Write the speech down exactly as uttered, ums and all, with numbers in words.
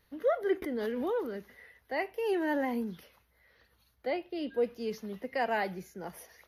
Бублик ти наш, бублик. Такий маленький. Такий потішний, така радість у нас.